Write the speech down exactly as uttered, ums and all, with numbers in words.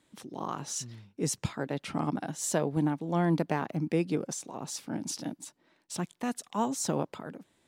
loss mm. is part of trauma. So when I've learned about ambiguous loss, for instance, it's like that's also a part of